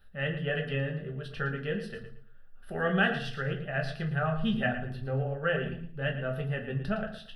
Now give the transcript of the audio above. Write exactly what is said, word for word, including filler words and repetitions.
And yet again it was turned against him. For a magistrate asked him how he happened to know already that nothing had been touched.